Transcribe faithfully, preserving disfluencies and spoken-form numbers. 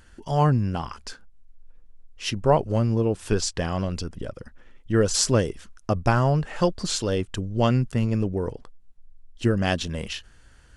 are not. She brought one little fist down onto the other. You're a slave, a bound, helpless slave to one thing in the world, your imagination.